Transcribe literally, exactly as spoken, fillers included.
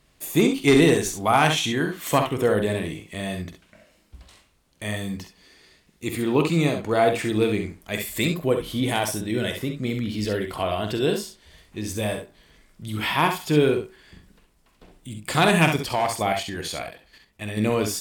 think it is. Last year fucked with our identity. And and if you're looking at Brad Treliving, I think what he has to do, and I think maybe he's already caught on to this, is that you have to, you kind of have to toss last year aside. And I know as